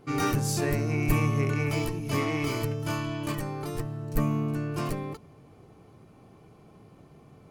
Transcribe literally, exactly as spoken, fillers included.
to say.